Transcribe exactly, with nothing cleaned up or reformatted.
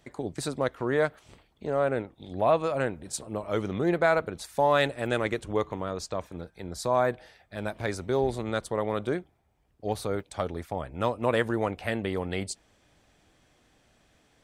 Cool, this is my career. You know, I don't love it. I don't. It's I'm not over the moon about it, but it's fine. And then I get to work on my other stuff in the in the side, and that pays the bills, and that's what I want to do. Also, totally fine. Not not everyone can be or needs